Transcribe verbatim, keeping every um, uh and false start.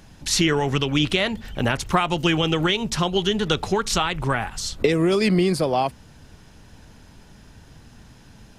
here over the weekend, and that's probably when the ring tumbled into the courtside grass. It really means a lot.